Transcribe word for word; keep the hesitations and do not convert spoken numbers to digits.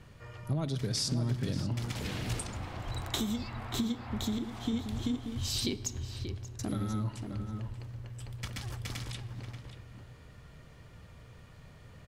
I might just be a sniper, you know. Shit, shit. I don't know. I don't know.